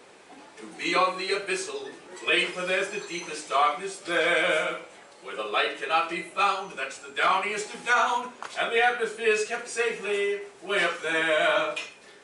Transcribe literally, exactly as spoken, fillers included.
To be on the abyssal plane, for there's the deepest darkness there. Where the light cannot be found, that's the downiest of down, and the atmosphere is kept safely way up there.